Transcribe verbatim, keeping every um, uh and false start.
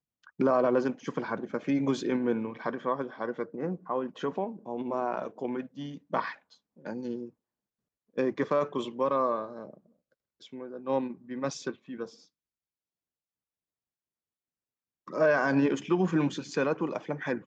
لا لا، لازم تشوف الحريفة، في جزئين منه، الحريفة واحد والحريفة اتنين، حاول تشوفهم، هما كوميدي بحت يعني. آه، كفاية كزبرة، آه، اسمه إيه ده، إن هو بيمثل فيه بس. آه، يعني أسلوبه في المسلسلات والأفلام حلو.